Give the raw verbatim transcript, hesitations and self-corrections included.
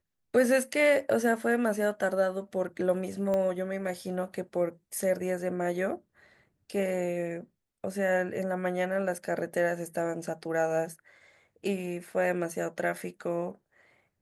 Pues es que, o sea, fue demasiado tardado por lo mismo, yo me imagino que por ser diez de mayo, que, o sea, en la mañana las carreteras estaban saturadas y fue demasiado tráfico